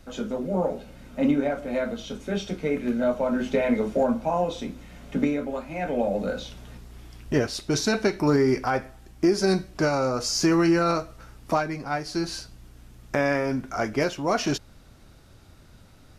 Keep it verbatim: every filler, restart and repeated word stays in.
of the world, and you have to have a sophisticated enough understanding of foreign policy to be able to handle all this. Yeah, specifically, I, isn't uh, Syria fighting ISIS? And I guess Russia's